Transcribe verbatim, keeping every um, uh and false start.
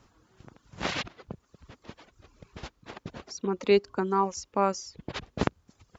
смотреть канал спас